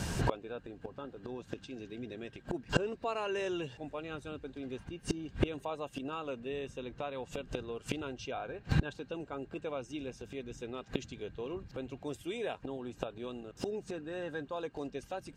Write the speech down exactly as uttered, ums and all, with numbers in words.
o cantitate importantă, două sute cincizeci de mii de metri cubi. În paralel, Compania Națională pentru Investiții e în faza finală de selectare a ofertelor financiare. Ne așteptăm ca în câteva zile să fie desemnat câștigătorul pentru construirea noului stadion, funcție de eventuale contestații